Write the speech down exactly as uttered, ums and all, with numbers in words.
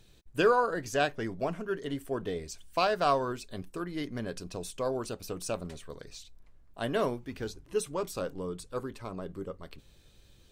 There are exactly one hundred eighty-four days, five hours, and thirty-eight minutes until Star Wars Episode seven is released. I know because this website loads every time I boot up my computer.